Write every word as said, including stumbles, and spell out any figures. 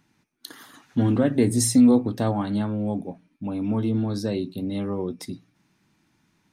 Mu ndwadde ezisinga okutawaanya muwogo mwe muli Mosaic ne Rot.